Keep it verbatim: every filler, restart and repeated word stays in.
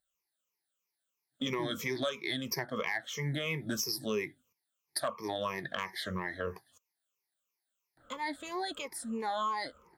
you know, if you like any type of action game, this is like top of the line action right here. And I feel like it's not